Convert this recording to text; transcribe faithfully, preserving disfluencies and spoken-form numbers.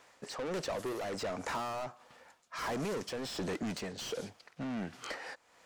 从一个角度来讲，他还没有真实的遇见神。嗯，